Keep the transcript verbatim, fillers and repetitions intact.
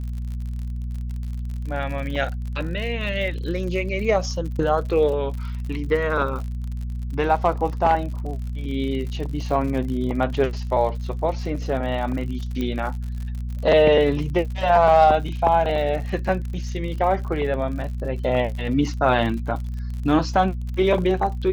Mamma mia, a me l'ingegneria ha sempre dato l'idea della facoltà in cui c'è bisogno di maggiore sforzo, forse insieme a medicina. E l'idea di fare tantissimi calcoli, devo ammettere che mi spaventa. Nonostante io abbia fatto